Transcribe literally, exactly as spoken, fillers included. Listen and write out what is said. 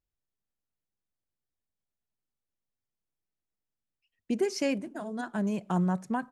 Bir de şey değil mi, ona hani anlatmak